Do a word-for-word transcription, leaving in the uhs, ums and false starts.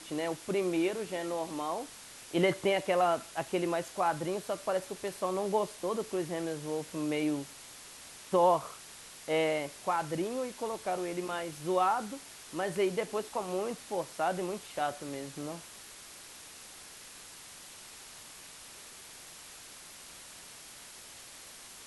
né? O primeiro já é normal. Ele tem aquela, aquele mais quadrinho, só que parece que o pessoal não gostou do Chris Hemsworth meio Thor é, quadrinho e colocaram ele mais zoado. Mas aí depois ficou muito forçado e muito chato mesmo, não?